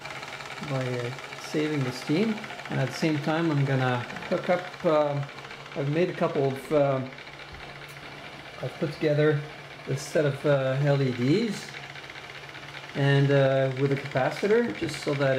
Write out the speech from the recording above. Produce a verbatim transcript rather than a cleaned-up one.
by uh, saving the steam, and at the same time I'm gonna hook up, uh, I've made a couple of, uh, I've put together this set of uh, L E Ds and uh, with a capacitor just so that